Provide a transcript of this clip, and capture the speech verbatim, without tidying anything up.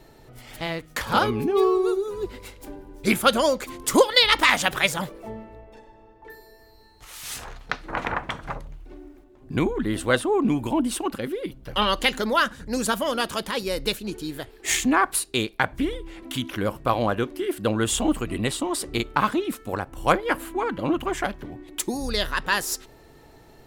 Euh, comme nous. Il faut donc tourner la page à présent. Nous, les oiseaux, nous grandissons très vite. En quelques mois, nous avons notre taille définitive. Schnaps et Happy quittent leurs parents adoptifs dans le centre des naissances et arrivent pour la première fois dans notre château. Tous les rapaces